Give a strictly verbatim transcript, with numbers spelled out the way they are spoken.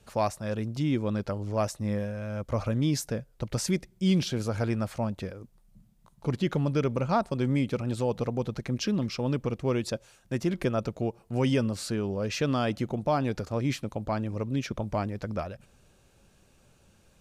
класний ар енд ді, вони там власні програмісти. Тобто світ інший взагалі на фронті. Круті командири бригад, вони вміють організовувати роботу таким чином, що вони перетворюються не тільки на таку воєнну силу, а ще на ай ті-компанію, технологічну компанію, виробничу компанію і так далі.